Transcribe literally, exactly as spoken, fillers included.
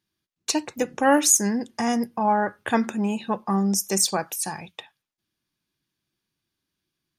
Check the person and or company who owns this website.